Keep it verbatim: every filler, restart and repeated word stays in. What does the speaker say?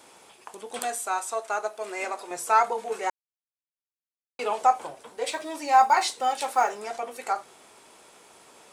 Quando começar a soltar da panela, começar a borbulhar, o pirão tá pronto. Deixa cozinhar bastante a farinha para não ficar